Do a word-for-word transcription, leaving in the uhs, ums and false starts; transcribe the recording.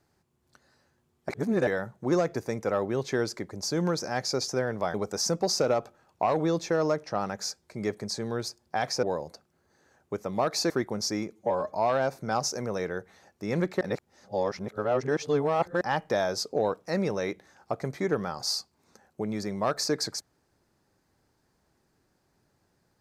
At Vivnidaire, we like to think that our wheelchairs give consumers access to their environment. With a simple setup, our wheelchair electronics can give consumers access to the world. With the Mark six frequency or R F mouse emulator, the Invacare or act as or emulate a computer mouse. When using Mark six